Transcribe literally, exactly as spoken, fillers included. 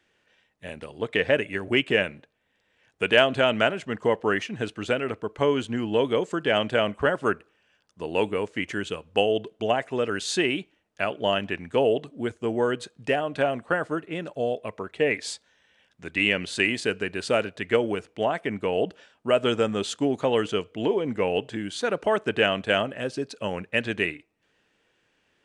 And a look ahead at your weekend. The Downtown Management Corporation has presented a proposed new logo for downtown Cranford. The logo features a bold black letter C outlined in gold with the words Downtown Cranford in all uppercase. The D M C said they decided to go with black and gold rather than the school colors of blue and gold to set apart the downtown as its own entity.